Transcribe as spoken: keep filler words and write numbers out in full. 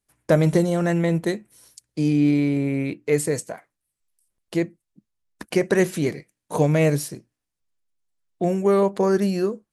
también tenía una en mente y es esta. ¿Qué, qué prefiere? ¿Comerse un huevo podrido